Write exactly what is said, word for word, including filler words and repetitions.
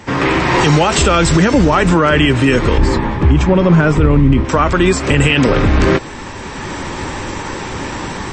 In Watch Dogs, we have a wide variety of vehicles. Each one of them has their own unique properties and handling.